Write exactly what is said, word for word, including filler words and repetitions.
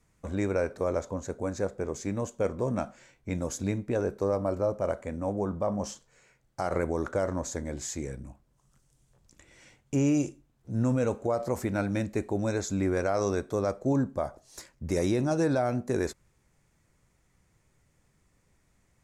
nos libra de todas las consecuencias, pero sí nos perdona y nos limpia de toda maldad para que no volvamos a revolcarnos en el cieno. Y número cuatro, finalmente, cómo eres liberado de toda culpa. De ahí en adelante, después